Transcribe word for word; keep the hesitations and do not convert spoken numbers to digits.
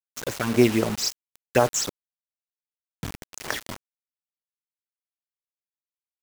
des Evangeliums dazu.